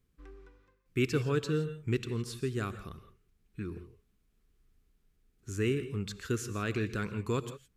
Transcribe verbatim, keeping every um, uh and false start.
Bete heute mit uns für Japan. Blue. See und Chris Weigel danken Gott